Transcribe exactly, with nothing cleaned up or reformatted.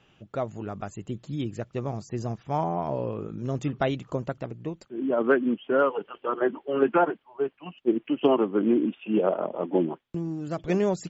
Bukavu là-bas, c'était qui exactement? Ses enfants euh, n'ont-ils pas eu de contact avec d'autres? Il y avait une sœur, on les a retrouvés tous et tous sont revenus ici à, à Goma. Nous apprenons aussi